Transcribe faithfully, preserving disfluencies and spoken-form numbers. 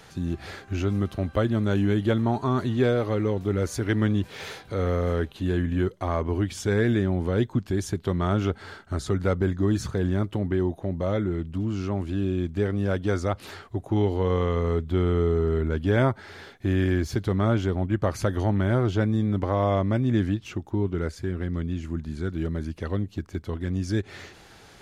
Si je ne me trompe pas, il y en a eu également un hier lors de la cérémonie euh, qui a eu lieu à Bruxelles et on va écouter cet hommage. Un soldat belgo-israélien tombé au combat le douze janvier dernier à Gaza au cours euh, de la guerre. Et cet hommage est rendu par sa grand-mère, Janine Bra-Manilevich, au cours de la cérémonie, je vous le disais, de Yom HaZikaron qui était organisée